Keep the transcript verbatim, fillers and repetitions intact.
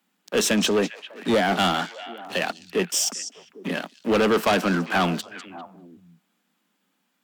essentially. Yeah. Uh, yeah. It's, you know, whatever five hundred pounds